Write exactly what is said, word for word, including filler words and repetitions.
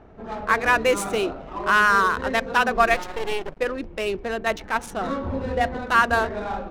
Agradecer a, a deputada Gorete Pereira pelo empenho, pela dedicação, deputada